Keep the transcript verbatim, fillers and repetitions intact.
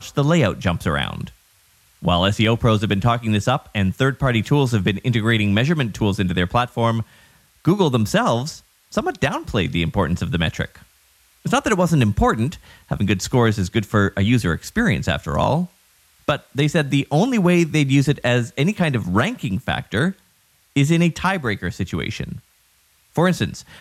the layout jumps around. While S E O pros have been talking this up and third-party tools have been integrating measurement tools into their platform, Google themselves somewhat downplayed the importance of the metric. It's not that it wasn't important. Having good scores is good for a user experience, after all. But they said the only way they'd use it as any kind of ranking factor is in a tiebreaker situation. For instance,